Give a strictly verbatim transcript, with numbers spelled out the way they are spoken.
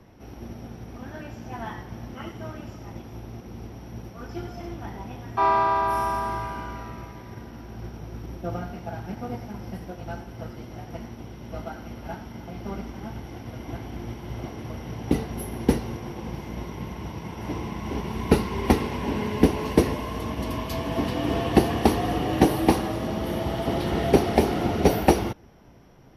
この列車は回送列車です。ご乗車にはなれません。よんばんせんから回送列車が走っております。ご注意ください。よんばんせんから回送列車が走っております。